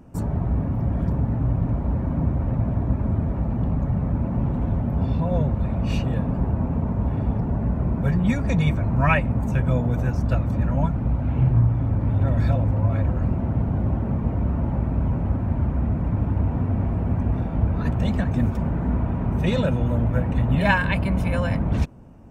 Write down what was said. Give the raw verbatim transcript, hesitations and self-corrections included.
Holy shit. But you could even write to go with this stuff, you know what? You're a hell of a writer. I think I can feel it a little bit, can you? Yeah, I can feel it.